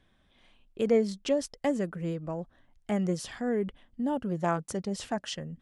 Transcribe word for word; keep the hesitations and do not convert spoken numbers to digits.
It is just as agreeable, and is heard not without satisfaction.